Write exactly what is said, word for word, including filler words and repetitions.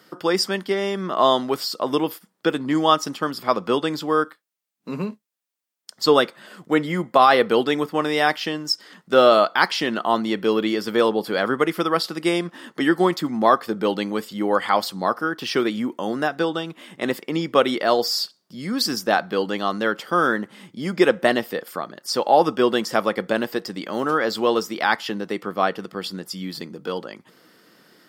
placement game um, with a little bit of nuance in terms of how the buildings work. Mm-hmm. So, like, when you buy a building with one of the actions, the action on the ability is available to everybody for the rest of the game, but you're going to mark the building with your house marker to show that you own that building, and if anybody else uses that building on their turn, you get a benefit from it. So all the buildings have, like, a benefit to the owner, as well as the action that they provide to the person that's using the building.